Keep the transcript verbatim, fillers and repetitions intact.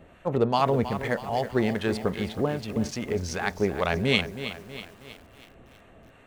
Over the model, we compare all three images from each lens. You can see exactly what I mean.